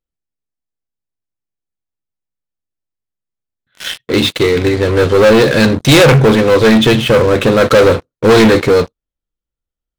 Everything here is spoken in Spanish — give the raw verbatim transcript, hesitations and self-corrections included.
Es que le dicen, me fue en tierco si no se echa chicharrón aquí en la casa. Uy, le quedó